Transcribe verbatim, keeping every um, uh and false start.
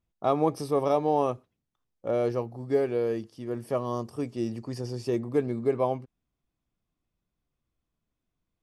À moins que ce soit vraiment euh, euh, genre Google euh, et qu'ils veulent faire un truc et du coup ils s'associent avec Google, mais Google par exemple.